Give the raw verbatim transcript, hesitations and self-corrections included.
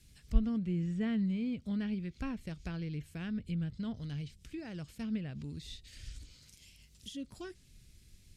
Pendant des années, on n'arrivait pas à faire parler les femmes et maintenant, on n'arrive plus à leur fermer la bouche. Je crois